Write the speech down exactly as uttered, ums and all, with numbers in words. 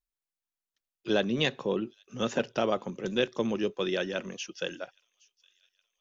la Niña Cole no acertaba a comprender cómo yo podía hallarme en su celda.